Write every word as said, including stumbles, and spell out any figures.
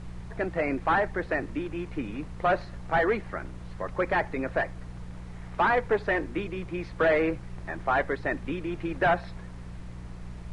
contain five percent D D T plus pyrethrins for quick-acting effect. five percent D D T spray and five percent D D T dust